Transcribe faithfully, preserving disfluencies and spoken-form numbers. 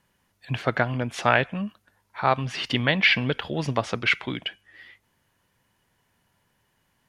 In vergangenen Zeiten haben sich die Menschen mit Rosenwasser besprüht.